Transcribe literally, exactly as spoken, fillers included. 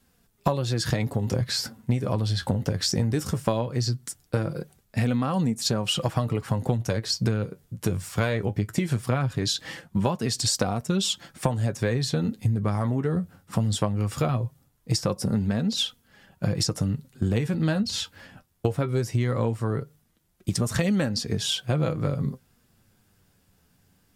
alles is geen context. Niet alles is context. In dit geval is het uh, helemaal niet zelfs afhankelijk van context. De, de vrij objectieve vraag is: wat is de status van het wezen in de baarmoeder van een zwangere vrouw? Is dat een mens? Uh, is dat een levend mens? Of hebben we het hier over iets wat geen mens is? He, we, we,